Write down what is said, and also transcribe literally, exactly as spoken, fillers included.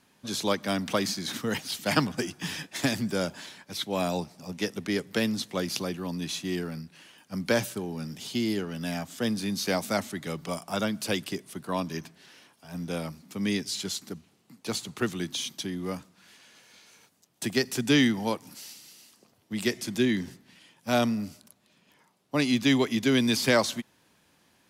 I just like going places where it's family, and uh, that's why I'll, I'll get to be at Ben's place later on this year, and, and Bethel, and here, and our friends in South Africa, but I don't take it for granted. And uh, for me, it's just a, just a privilege to, uh, to get to do what we get to do. Um, why don't you do what you do in this house?